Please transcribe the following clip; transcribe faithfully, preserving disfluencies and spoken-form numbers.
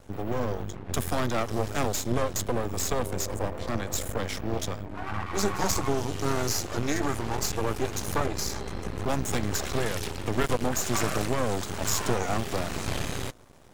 the world to find out what else lurks below the surface of our planet's fresh water. Is it possible that there's a new river monster I've yet to face? One thing is clear, the river monsters of the world are still out there.